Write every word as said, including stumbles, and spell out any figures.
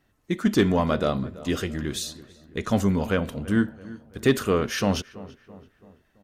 Écoutez-moi, madame, dit Régulus, et quand vous m'aurez entendu, peut-être changer...